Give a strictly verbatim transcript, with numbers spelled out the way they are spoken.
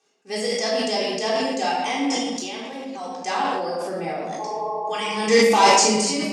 Visit w w w dot m d gambling help dot org for Maryland. one eight hundred five two two